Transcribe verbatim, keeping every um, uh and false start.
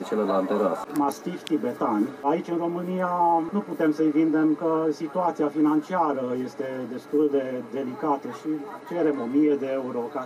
celălalt de ras. Mastif tibetan. Aici, în România, nu putem să-i vindem că situația financiară este destul de delicată și cerem o mie de euro ca